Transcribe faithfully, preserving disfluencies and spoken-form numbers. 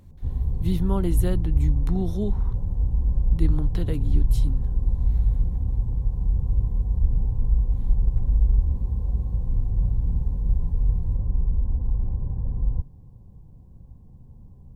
Vivement les aides du bourreau démontaient la guillotine.